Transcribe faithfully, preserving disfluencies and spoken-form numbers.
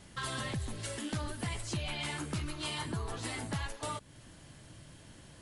Ну зачем ты мне нужен такой?